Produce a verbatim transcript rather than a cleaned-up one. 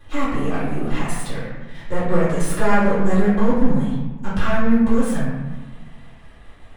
Happy are you, Hester, that wear the scarlet letter openly upon your bosom.